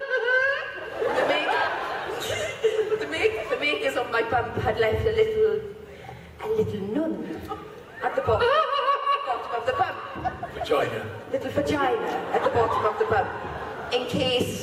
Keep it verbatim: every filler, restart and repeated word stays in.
The make, the make, the makers on my bump had left a little, a little nun at the bottom, bottom of the bump. Vagina. Little vagina at the bottom of the bump, in case